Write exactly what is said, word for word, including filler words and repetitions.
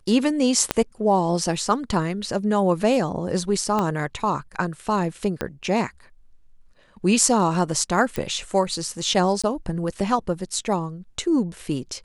Even these thick walls are sometimes of no avail, as we saw in our talk on Five-Fingered Jack. We saw how the starfish forces the shells open with the help of its strong tube feet.